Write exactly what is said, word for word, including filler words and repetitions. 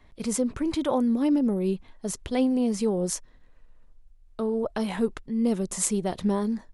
It is imprinted on my memory as plainly as yours. Oh, I hope never to see that man.